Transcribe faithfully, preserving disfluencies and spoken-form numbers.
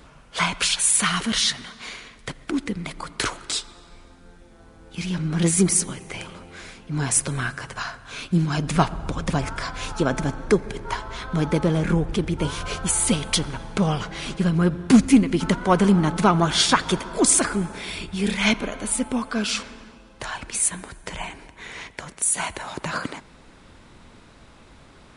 lepša, savršena, da budem neko drugi. Jer ja mrzim svoje telo i moja stomaka dva, i moja dva podvaljka, i ova dva dupeta, moje debele ruke bi da ih isečem na pola, i ove moje butine bih da podelim na dva, moja šake da usahnu i rebra da se pokažu. Daj mi samo tren da od sebe odahnem.